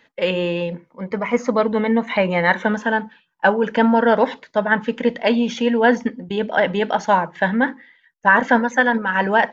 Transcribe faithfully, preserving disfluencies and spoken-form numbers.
آآ كنت باحس برضه منّه في حاجة، يعني عارفة مثلًا أول كام مرّة رُحت طبعًا فكرة أي شيل وزن بيبقى بيبقى صعب فاهمة، فعارفة مثلًا مع الوقت